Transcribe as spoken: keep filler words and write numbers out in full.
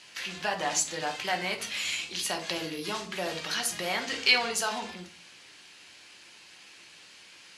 plus badass de la planète. Il s'appelle le Youngblood Brass Band et on les a rencontrés.